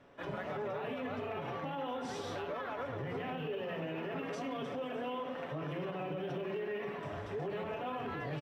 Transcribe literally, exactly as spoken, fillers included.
Ahí entrapados, genial, de máximo esfuerzo, porque una maratón es lo que tiene, una maratón.